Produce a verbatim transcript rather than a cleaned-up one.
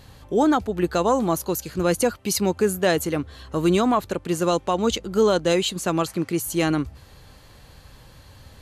Он опубликовал в «Московских новостях» письмо к издателям. В нем автор призывал помочь голодающим самарским крестьянам.